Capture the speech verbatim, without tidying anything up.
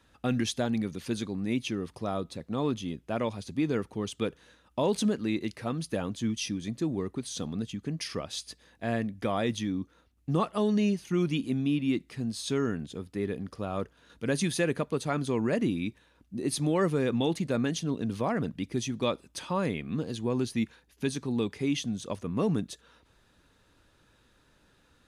understanding of the physical nature of cloud technology. That all has to be there, of course, but ultimately it comes down to choosing to work with someone that you can trust and guide you not only through the immediate concerns of data in cloud, but as you've said a couple of times already, it's more of a multi-dimensional environment because you've got time as well as the physical locations of the moment.